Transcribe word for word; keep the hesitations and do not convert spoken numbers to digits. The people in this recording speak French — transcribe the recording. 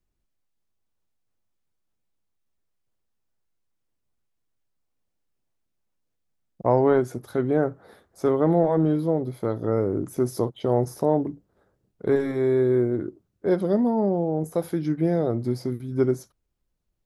Ah ouais, c'est très bien. C'est vraiment amusant de faire euh, ces sorties ensemble. Et, et vraiment, ça fait du bien de se vider l'esprit.